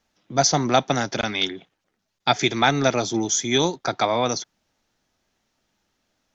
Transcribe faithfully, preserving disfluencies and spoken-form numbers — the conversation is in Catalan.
Va semblar penetrar en ell, afirmant la resolució que acabava d'assumir.